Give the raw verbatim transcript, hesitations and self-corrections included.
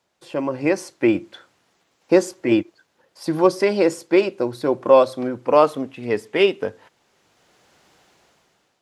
chama respeito. Respeito. Se você respeita o seu próximo e o próximo te respeita,